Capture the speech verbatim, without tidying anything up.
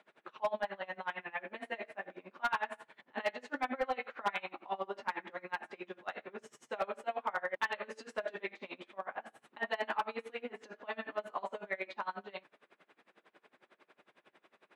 call my landline, and I would miss it because I'd be in class. And I just remember like crying all the time during that stage of life. It was so, so hard, and it was just such a big change for us. And then obviously his deployment was also very challenging.